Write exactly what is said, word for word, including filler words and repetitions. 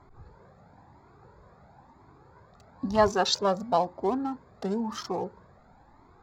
Я зашла с балкона, ты ушел.